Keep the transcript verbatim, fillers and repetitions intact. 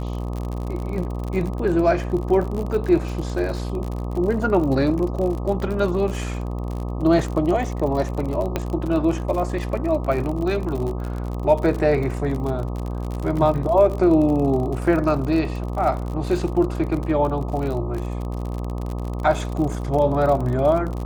E, e depois eu acho que o Porto nunca teve sucesso, pelo menos eu não me lembro, com, com treinadores, não é espanhóis, que ele não é espanhol, mas com treinadores que falassem espanhol, pá, eu não me lembro. O Lopetegui foi uma, foi uma anedota, o, o Fernandes, pá, não sei se o Porto foi campeão ou não com ele, mas acho que o futebol não era o melhor.